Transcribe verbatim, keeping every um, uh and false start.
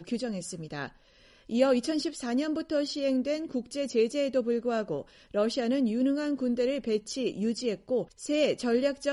규정했습니다. 이어 이천십사 년부터 시행된 국제 제재에도 불구하고 러시아는 유능한 군대를 배치, 유지했고 새 전략적